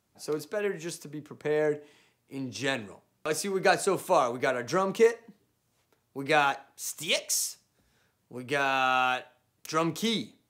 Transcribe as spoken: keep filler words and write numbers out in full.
So it's better just to be prepared in general. Let's see what we got so far. We got our drum kit. We got sticks. We got drum key.